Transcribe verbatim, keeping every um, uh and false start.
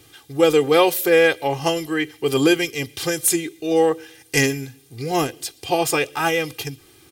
whether well-fed or hungry, whether living in plenty or in want. Paul said, I am content